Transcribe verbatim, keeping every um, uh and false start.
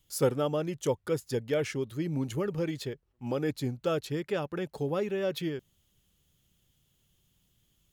સરનામાની ચોક્કસ જગ્યા શોધવી મૂંઝવણભરી છે. મને ચિંતા છે કે આપણે ખોવાઈ રહ્યા છીએ.